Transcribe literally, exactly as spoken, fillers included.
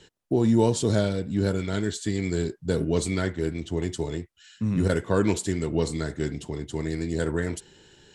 Well, you also had you had a Niners team that that wasn't that good in twenty twenty. Mm-hmm. You had a Cardinals team that wasn't that good in twenty twenty, and then you had a Rams